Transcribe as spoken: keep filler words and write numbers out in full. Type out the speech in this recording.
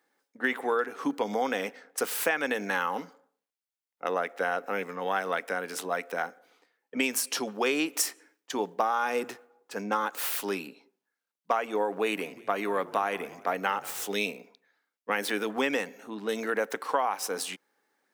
Greek word, hupomone. It's a feminine noun. I like that. I don't even know why I like that. I just like that. It means to wait, to abide, to not flee. By your waiting, by your abiding, by not fleeing. Reminds me of the women who lingered at the cross as